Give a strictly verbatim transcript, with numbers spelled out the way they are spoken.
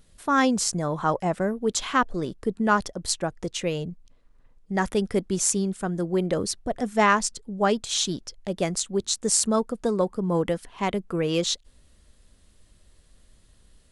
Fine snow, however, which happily could not obstruct the train. Nothing could be seen from the windows but a vast white sheet against which the smoke of the locomotive had a grayish